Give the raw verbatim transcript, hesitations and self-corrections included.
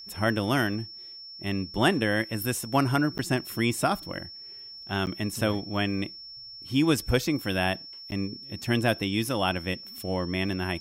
It's hard to learn. And Blender is this one hundred percent free software. Um, and so right. when he was pushing for that, and it turns out they use a lot of it for Man in the High